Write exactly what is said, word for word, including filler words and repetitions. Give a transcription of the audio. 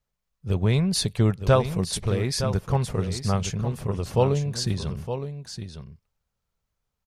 The win secured the Telford's place in the Conference National for the following season.